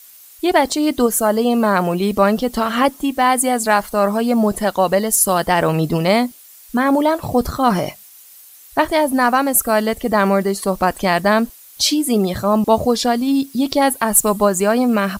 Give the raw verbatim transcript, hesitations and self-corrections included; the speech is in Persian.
یه بچه دو ساله معمولی با اینکه تا حدی بعضی از رفتارهای متقابل ساده رو میدونه، معمولاً خودخواهه. وقتی از نوام اسکارلت که در موردش صحبت کردم چیزی میخوام، با خوشحالی یکی از اسباب بازی‌های محبوب